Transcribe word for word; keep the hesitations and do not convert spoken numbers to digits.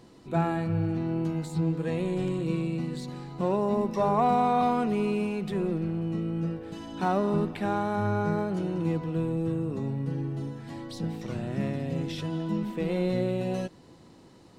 Banks and braes, oh bonny Doon, how can you bloom so fresh and fair?